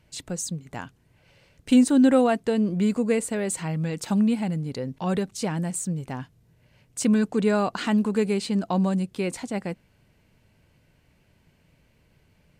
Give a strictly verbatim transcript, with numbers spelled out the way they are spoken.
싶었습니다. 빈손으로 왔던 미국에서의 삶을 정리하는 일은 어렵지 않았습니다. 짐을 꾸려 한국에 계신 어머니께 찾아가